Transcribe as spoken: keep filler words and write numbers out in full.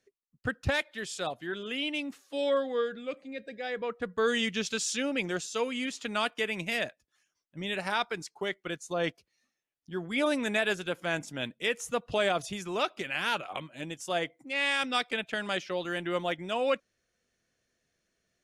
protect yourself. You're leaning forward, looking at the guy about to bury you, just assuming. They're so used to not getting hit. I mean, it happens quick, but it's like you're wheeling the net as a defenseman. It's the playoffs. He's looking at him, and it's like, yeah, I'm not going to turn my shoulder into him. Like, no,